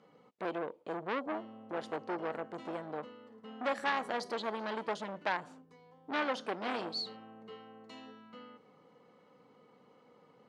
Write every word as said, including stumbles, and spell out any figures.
Pero el búho los detuvo repitiendo: «Dejad a estos animalitos en paz, no los queméis».